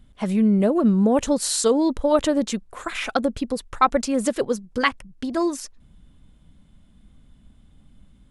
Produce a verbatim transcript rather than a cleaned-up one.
Have you no immortal soul, Porter, that you crush other people's property as if it was black beetles?